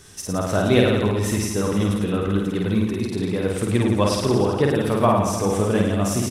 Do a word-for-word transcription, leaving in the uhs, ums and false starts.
att så här, ledande publicister, opinionsbildare och politiker bör inte ytterligare förgrova språket eller förvanska och förvränga nazism